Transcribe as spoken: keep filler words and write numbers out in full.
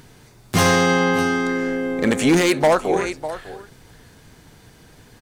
And if you hate Barkworth,